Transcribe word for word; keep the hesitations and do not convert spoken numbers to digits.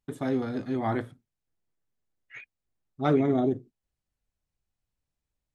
ايوه ايوه عارف. ايوه ايوه عارف.